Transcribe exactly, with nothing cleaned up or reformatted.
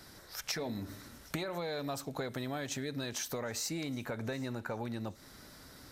в чем? Первое, насколько я понимаю, очевидно, это что Россия никогда ни на кого не нападает.